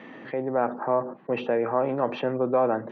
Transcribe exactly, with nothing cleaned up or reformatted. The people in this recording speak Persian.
خیلی وقتها مشتری‌ها این آپشن رو دارن.